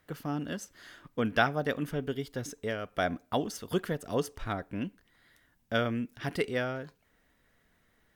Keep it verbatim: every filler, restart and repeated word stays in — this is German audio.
gefahren ist. Und da war der Unfallbericht, dass er beim Aus, rückwärts ausparken ähm, hatte er